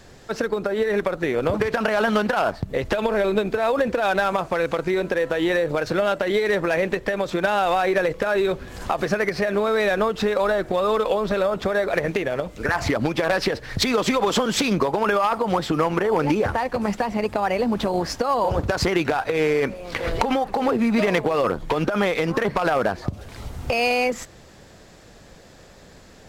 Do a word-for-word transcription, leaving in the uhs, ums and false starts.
Va a ser con Talleres el partido, ¿no? ¿Ustedes están regalando entradas? Estamos regalando entradas, una entrada nada más para el partido entre Talleres, Barcelona Talleres. La gente está emocionada, va a ir al estadio, a pesar de que sea nueve de la noche, hora de Ecuador, once de la noche, hora de Argentina, ¿no? Gracias, muchas gracias. Sigo, sigo, porque son cinco. ¿Cómo le va? ¿Cómo es su nombre? Buen día. ¿Qué tal? ¿Cómo estás, Erika Vareles? Mucho gusto. ¿Cómo estás, Erika? Eh, ¿cómo, ¿Cómo es vivir en Ecuador? Contame en tres palabras. Es...